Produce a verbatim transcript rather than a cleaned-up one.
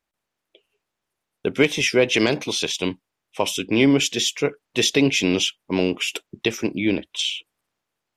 The British regimental system fostered numerous distri- distinctions amongst different units.